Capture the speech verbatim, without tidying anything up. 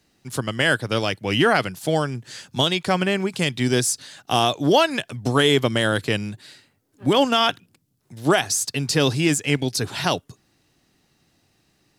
from America. They're like, well, you're having foreign money coming in. We can't do this. Uh, one brave American will not rest until he is able to help